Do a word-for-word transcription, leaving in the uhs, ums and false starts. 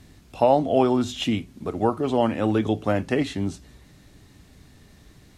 Palm oil is cheap, but workers on illegal plantations